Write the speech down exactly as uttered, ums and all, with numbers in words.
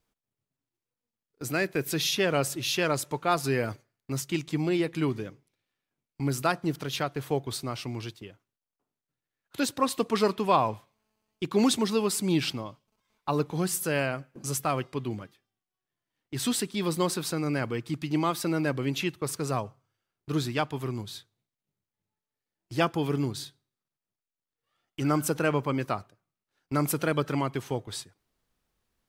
Знаєте, це ще раз і ще раз показує, наскільки ми, як люди, ми здатні втрачати фокус в нашому житті. Хтось просто пожартував, і комусь, можливо, смішно, але когось це заставить подумати. Ісус, який возносився на небо, який піднімався на небо, Він чітко сказав: друзі, я повернусь. Я повернусь. І нам це треба пам'ятати. Нам це треба тримати в фокусі.